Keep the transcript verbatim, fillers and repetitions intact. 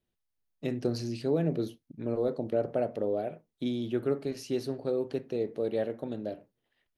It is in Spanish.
Entonces dije, bueno, pues me lo voy a comprar para probar y yo creo que sí es un juego que te podría recomendar.